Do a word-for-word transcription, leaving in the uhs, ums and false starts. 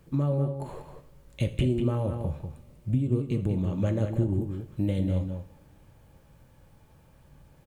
maok e piny maoko biro e boma ma Nakuru neno